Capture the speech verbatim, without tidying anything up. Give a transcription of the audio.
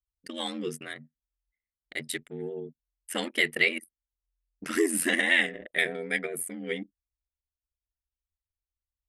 Longos, né. É tipo, são o quê? três? Pois é, é um negócio muito